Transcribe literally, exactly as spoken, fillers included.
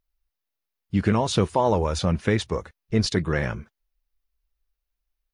You can also follow us on Facebook, Instagram,